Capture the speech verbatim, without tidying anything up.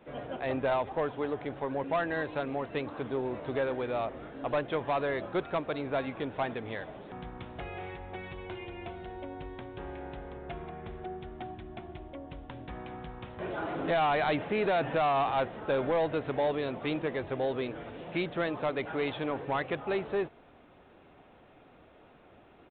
And uh, of course, we're looking for more partners and more things to do together with uh, a bunch of other good companies that you can find them here. Yeah, I, I see that uh, as the world is evolving and fintech is evolving, key trends are the creation of marketplaces.